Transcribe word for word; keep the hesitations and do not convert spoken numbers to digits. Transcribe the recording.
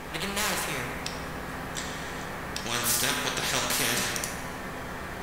We're getting out of here. One step, what the hell, kid?